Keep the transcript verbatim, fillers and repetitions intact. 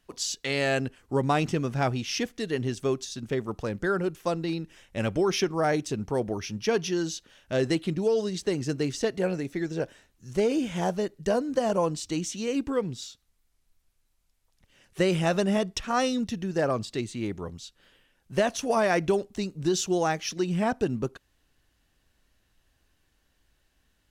and remind him of how he shifted in his votes in favor of Planned Parenthood funding and abortion rights and pro-abortion judges. Uh, they can do all these things, and they've sat down and they figured this out. They haven't done that on Stacey Abrams. They haven't had time to do that on Stacey Abrams. That's why I don't think this will actually happen. Because